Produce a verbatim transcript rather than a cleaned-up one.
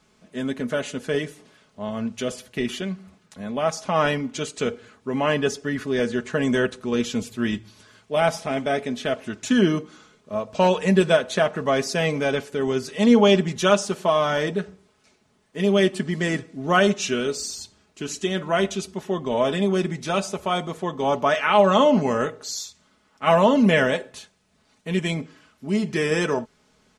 in the Confession of Faith on justification. And last time, just to remind us briefly as you're turning there to Galatians three, last time back in chapter two, uh, Paul ended that chapter by saying that if there was any way to be justified, any way to be made righteous, to stand righteous before God, any way to be justified before God by our own works, our own merit, anything we did or